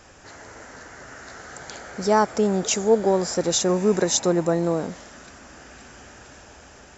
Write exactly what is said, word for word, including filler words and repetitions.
я ты ничего голоса решил выбрать что ли больное